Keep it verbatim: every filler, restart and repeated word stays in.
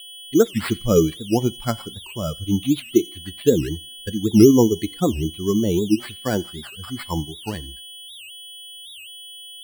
It must be supposed that what had passed at the club had induced Dick to determine that it would no longer become him to remain with Sir Francis as his humble friend.